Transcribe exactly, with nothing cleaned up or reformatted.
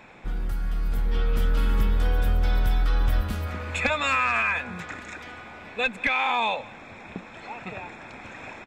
Come on! Let's go!